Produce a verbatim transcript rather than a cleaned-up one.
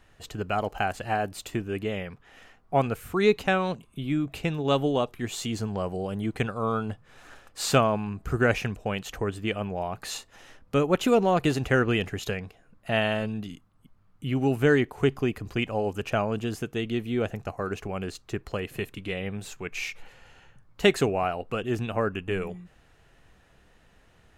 to the Battle Pass adds to the game. On the free account, you can level up your season level, and you can earn some progression points towards the unlocks. But what you unlock isn't terribly interesting, and you will very quickly complete all of the challenges that they give you. I think the hardest one is to play fifty games, which takes a while, but isn't hard to do. Mm-hmm.